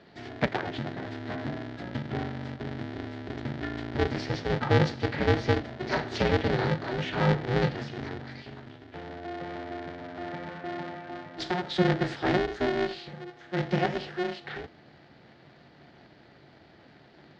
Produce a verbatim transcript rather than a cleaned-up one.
Und es ist eine Kunst, die können Sie jahrzehntelang anschauen, ohne dass Sie langweilig wird. Es war so eine Befreiung für mich, bei der ich eigentlich kein